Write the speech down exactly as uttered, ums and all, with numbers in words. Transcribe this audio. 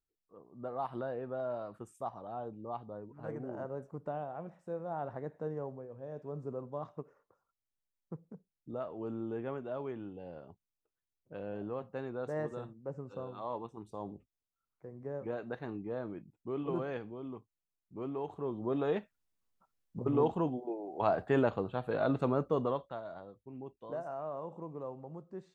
ده راح لها ايه بقى في الصحراء قاعد لوحده هيم- يا راجل انا هيموت. كنت عامل حسابي بقى على حاجات تانية ومايوهات وانزل البحر. لا واللي جامد قوي ال- آه، اللي هو التاني ده اسمه ده. باسم باسم اه سمرة. آه، باسم سمر. كان جامد. جا- ده كان جامد، بيقول له خد. ايه، بيقول له بيقول له اخرج، بيقول له ايه، بيقول له اخرج وهقتلك ولا مش عارف ايه، قال له طب ما انت ضربت هتكون مت لا اصلا. اه اخرج لو ما متش